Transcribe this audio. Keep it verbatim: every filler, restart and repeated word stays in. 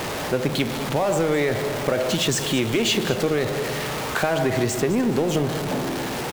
Это такие базовые практические вещи, которые каждый христианин должен